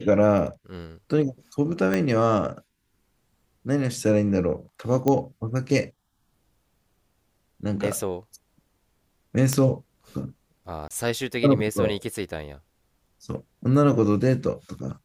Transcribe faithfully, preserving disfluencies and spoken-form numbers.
から、うん。とにかく飛ぶためには、何をしたらいいんだろう。タバコ、お酒、なんか、瞑想。瞑想とか、ああ、最終的女に瞑想に行の子と、き着いたんや。そう、女の子とデートとか、